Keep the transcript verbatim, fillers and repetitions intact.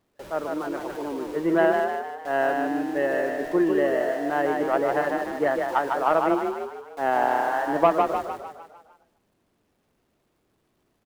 تقرب معنا حكومة ملتزمة بكل ما يجب عليها تجاه التحالف العربي. نظام